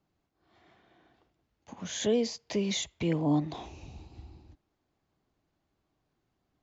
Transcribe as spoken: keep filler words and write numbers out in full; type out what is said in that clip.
пушистый шпион